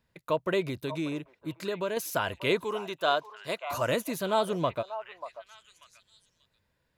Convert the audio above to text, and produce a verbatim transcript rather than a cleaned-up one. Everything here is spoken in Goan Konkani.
कपडे घेतकीर इतले बरे सारकेय करून दितात हें खरेंच दिसना आजून म्हाका.